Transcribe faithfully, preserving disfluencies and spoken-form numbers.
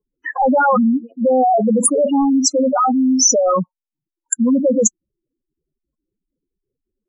about the, the decisions for this album, so I'm going to take this